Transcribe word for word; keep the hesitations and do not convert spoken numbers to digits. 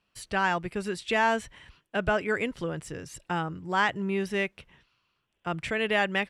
style because it's jazz about your influences, um, Latin music, um, Trinidad, Me-